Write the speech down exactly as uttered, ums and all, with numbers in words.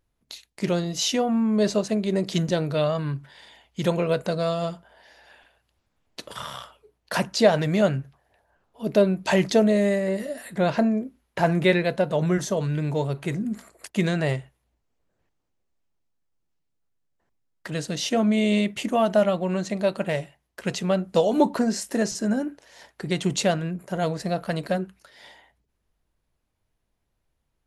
그런 시험에서 생기는 긴장감, 이런 걸 갖다가 갖지 않으면 어떤 발전의 그 한 단계를 갖다 넘을 수 없는 것 같긴, 같기는 해. 그래서 시험이 필요하다라고는 생각을 해. 그렇지만 너무 큰 스트레스는 그게 좋지 않다라고 생각하니까